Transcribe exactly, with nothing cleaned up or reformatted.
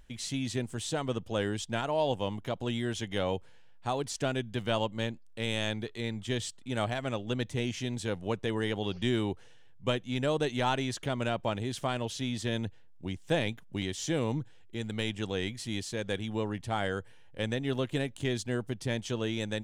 season for some of the players, not all of them, a couple of years ago, how it stunted development and in just, you know, having a limitations of what they were able to do. But you know that Yadi is coming up on his final season, we think, we assume, in the major leagues. He has said that he will retire. And then you're looking at Kisner potentially, and then